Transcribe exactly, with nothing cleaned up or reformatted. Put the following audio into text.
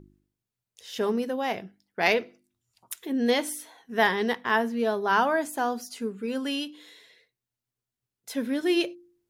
Show me the way, right? And this then, as we allow ourselves to really, to really